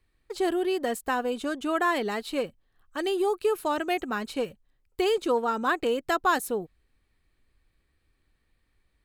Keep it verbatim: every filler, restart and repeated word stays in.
જરૂરી દસ્તાવેજો જોડાયેલા છે અને યોગ્ય ફોર્મેટમાં છે તે જોવા માટે તપાસો.